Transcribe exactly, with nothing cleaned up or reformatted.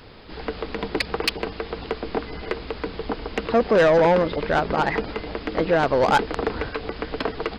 Hopefully our owners will drive by. They drive a lot.